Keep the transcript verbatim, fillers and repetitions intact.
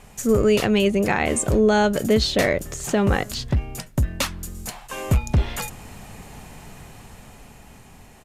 Absolutely amazing, guys. Love this shirt so much.